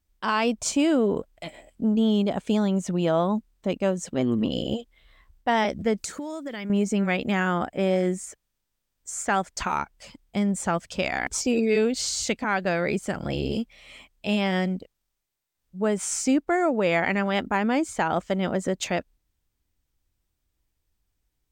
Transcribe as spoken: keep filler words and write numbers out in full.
I too need a feelings wheel that goes with me. But the tool that I'm using right now is self-talk and self-care. To Chicago recently and was super aware, and I went by myself, and it was a trip